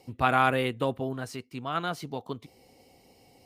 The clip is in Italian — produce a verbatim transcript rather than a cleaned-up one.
Imparare dopo una settimana si può conti